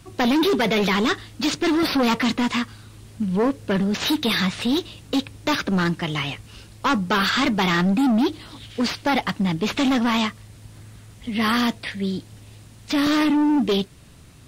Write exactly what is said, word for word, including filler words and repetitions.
पलंग ही बदल डाला जिस पर वो सोया करता था। वो पड़ोसी के यहाँ से एक तख्त मांग कर लाया और बाहर बरामदे में उस पर अपना बिस्तर लगवाया। रात हुई, चारों बेटे